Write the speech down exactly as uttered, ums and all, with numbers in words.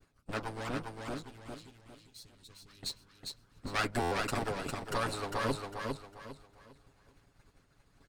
Number one, number one, like good, like come, like come, guards of the world, of the world.